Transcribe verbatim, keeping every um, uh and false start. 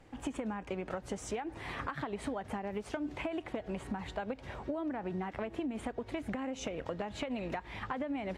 ციცე მარტივი პროცესია. ახალი სულაც არ არის, რომ მთელი ქვეყნის მასშტაბით უამრავი ნაკვეთი მესაკუთრის გარეშე იყო დარჩენილი და ადამიანებს